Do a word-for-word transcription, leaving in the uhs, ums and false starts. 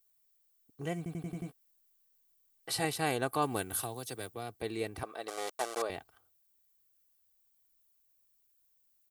เล่นใช่ๆแล้วก็เหมือนเขาก็จะแบบว่าไปเรียนทำแอนิเมชันด้วยอ่ะ